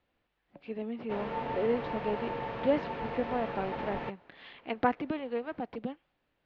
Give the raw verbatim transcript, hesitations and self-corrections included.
okay, that means you won't, let's forget it. Just focus more on Pavithra can. And Parthiban, you going where Parthiban?